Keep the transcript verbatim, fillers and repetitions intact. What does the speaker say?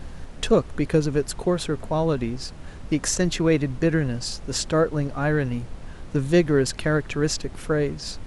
took because of its coarser qualities, the accentuated bitterness, the startling irony, the vigorous characteristic phrase.